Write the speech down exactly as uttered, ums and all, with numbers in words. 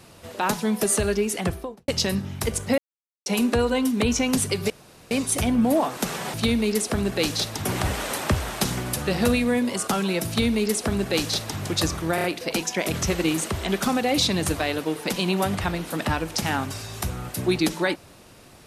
bathroom facilities and a full kitchen, it's perfect for team building, meetings, events and more. A few metres from the beach. The Hui room is only a few metres from the beach, which is great for extra activities, and accommodation is available for anyone coming from out of town. We do great